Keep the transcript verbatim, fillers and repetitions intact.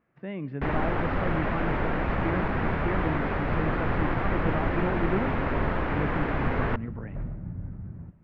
things, and then all of a sudden you find yourself experiencing scared and you're saying something, you know what you're doing? You're looking at yourself in your brain.